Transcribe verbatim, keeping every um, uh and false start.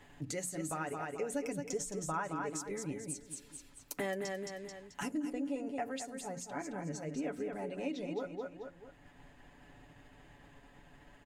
disembodied. It was like a disembodied experience. And, and, and I've been thinking ever since I started on this idea of rebranding aging, what, what, what,